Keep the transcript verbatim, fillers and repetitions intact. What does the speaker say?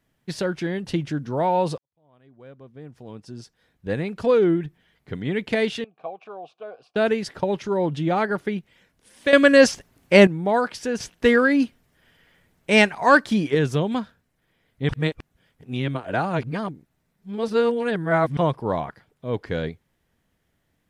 researcher and teacher draws upon a web of influences that include communication, cultural stu- studies, cultural geography, feminist and Marxist theory, anarchism, punk rock. Okay.